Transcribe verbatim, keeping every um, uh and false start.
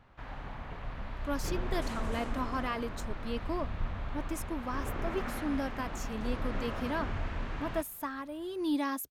प्रसिद्ध ठाउँलाई टहराले छोपिएको र त्यसको वास्तविक सुन्दरता छेलिएको देखेर म त साह्रै निराश